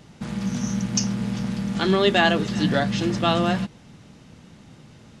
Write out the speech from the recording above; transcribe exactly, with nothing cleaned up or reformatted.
I'm really bad at with the directions, by the way.